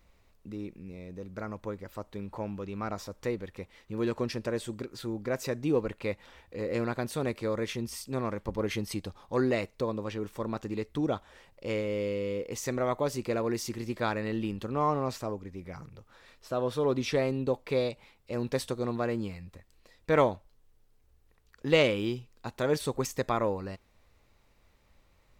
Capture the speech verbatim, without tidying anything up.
di, eh, del brano poi che ha fatto in combo di Mara Sattei, perché mi voglio concentrare su, su Grazie a Dio, perché eh, è una canzone che ho recensito, non ho proprio recensito, ho letto quando facevo il formato di lettura e, e sembrava quasi che la volessi criticare nell'intro. No, non la stavo criticando, stavo solo dicendo che è un testo che non vale niente. Però lei, attraverso queste parole,